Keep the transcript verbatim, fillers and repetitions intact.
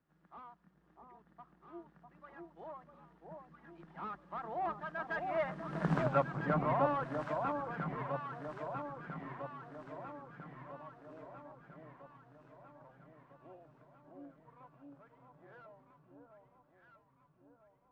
А, пахнутые кони, сидят ворота на заре.